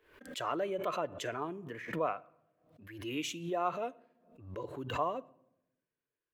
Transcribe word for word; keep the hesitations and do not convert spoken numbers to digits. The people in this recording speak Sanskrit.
चालयतः जनान् दृष्ट्वा विदेशीयाः बहुधा